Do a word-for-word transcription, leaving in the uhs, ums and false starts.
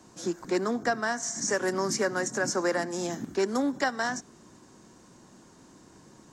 Que nunca más se renuncie a nuestra soberanía, que nunca más